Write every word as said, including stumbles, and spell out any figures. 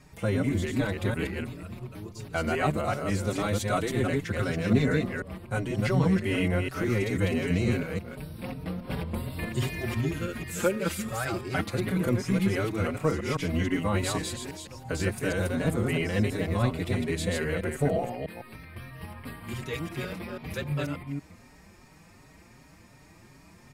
Play music actively. And the other is that I studied electrical engineering and enjoy being a creative engineer. I take a completely open approach to new devices, as if there had never been anything like it in this area before.